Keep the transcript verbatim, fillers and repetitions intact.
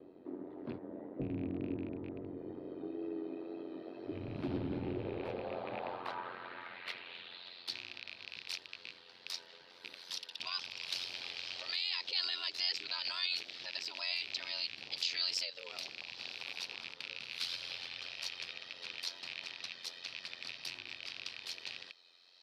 Save the world.